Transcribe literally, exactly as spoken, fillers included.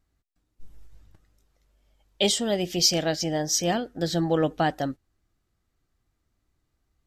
És un edifici residencial desenvolupat en